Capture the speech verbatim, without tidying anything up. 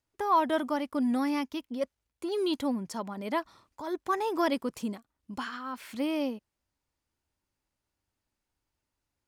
त अर्डर गरेको नयाँ केक यति मिठो हुन्छ भनेर कल्पनै गरेको थिइनँ। बाफरे!